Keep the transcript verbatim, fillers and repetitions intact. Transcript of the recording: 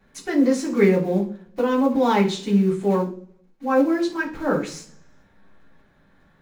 It's been disagreeable, but I'm obliged to you for, why, where's my purse?